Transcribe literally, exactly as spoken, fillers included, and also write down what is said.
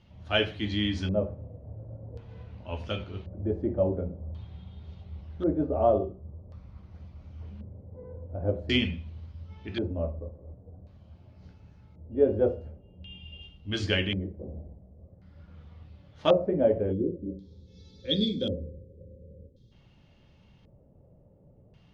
five kilograms is enough of the desi cow dung. So it is all. I have seen it is not proper. Yes, just misguiding it. First thing I tell you, any dung